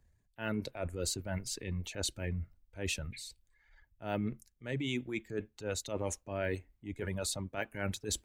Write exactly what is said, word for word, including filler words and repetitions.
and adverse events in chest pain patients. Um, maybe we could uh, start off by you giving us some background to this